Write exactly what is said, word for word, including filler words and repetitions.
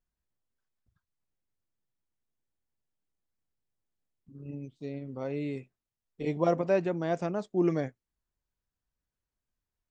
Same भाई। एक बार पता है जब मैं था ना स्कूल में,